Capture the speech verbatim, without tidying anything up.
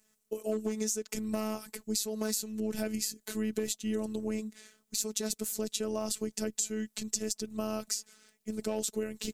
On wingers that can mark. We saw Mason Wood have his career best year on the wing. We saw Jasper Fletcher last week take two contested marks in the goal square and kick